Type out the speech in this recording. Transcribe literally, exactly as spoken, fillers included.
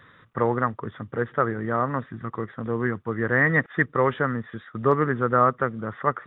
program koji sam predstavio javnosti, za kojeg sam dobio povjerenje. Svi pročelnici su dobili zadatak da svaki